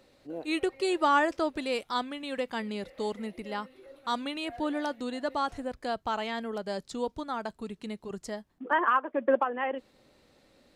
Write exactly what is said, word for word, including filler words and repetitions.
ഇടുക്കി വാഴത്തോപ്പിലെ അമ്മിണിയുടെ കണ്ണീർ തോർന്നിട്ടില്ല. അമ്മിണിയെപ്പോലുള്ള ദുരിതബാധിതർക്ക് പറയാനുള്ളത് ചുവപ്പുനാട കുരുക്കിനെ കുറിച്ച്. ആകെ കിട്ടിയത് പതിനായിരം